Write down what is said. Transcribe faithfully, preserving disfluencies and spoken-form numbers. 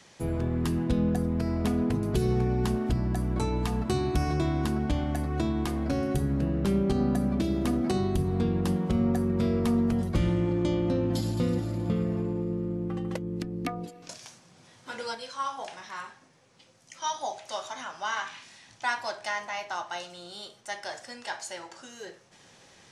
มาดูกันที่ข้อหกนะคะข้อหกโจทย์เขาถามว่าปรากฏการณ์ใดต่อไปนี้จะเกิดขึ้นกับเซลล์พืช